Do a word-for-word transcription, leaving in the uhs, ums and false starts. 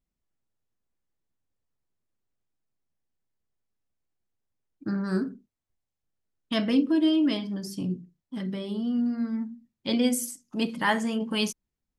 Uhum. É bem por aí mesmo, assim. É bem. Eles me trazem conhecimento.